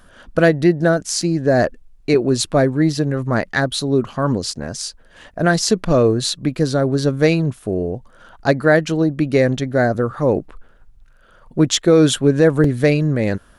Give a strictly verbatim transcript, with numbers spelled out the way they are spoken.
but I did not see that it was by reason of my absolute harmlessness, and I suppose, because I was a vain fool, I gradually began to gather hope, which goes with every vain man.